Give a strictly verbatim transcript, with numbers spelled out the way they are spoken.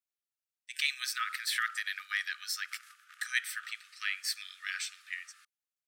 the game was not constructed in a way that was like good for people playing small rational periods.